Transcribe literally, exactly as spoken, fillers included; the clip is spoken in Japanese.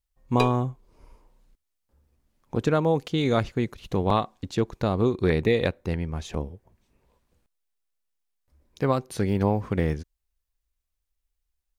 ま。こちらもキーが低い人はいちオクターブ上でやってみましょう。では次のフレーズ。